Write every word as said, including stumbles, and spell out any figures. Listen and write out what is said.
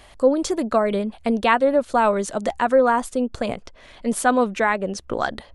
Go into the garden and gather the flowers of the everlasting plant and some of dragon's blood.